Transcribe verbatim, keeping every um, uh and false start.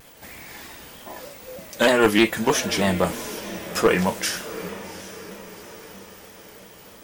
air of your combustion chamber, pretty much.